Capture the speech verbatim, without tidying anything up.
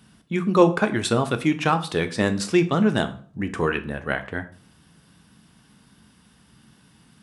"You can go cut yourself a few chopsticks and sleep under them," retorted Ned Rector.